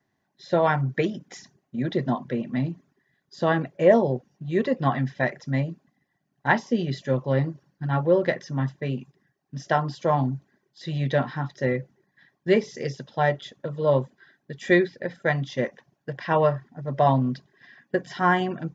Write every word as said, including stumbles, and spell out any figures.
So I'm beat, you did not beat me. So I'm ill, you did not infect me. I see you struggling, and I will get to my feet and stand strong, so you don't have to. This is the pledge of love, the truth of friendship, the power of a bond, that time and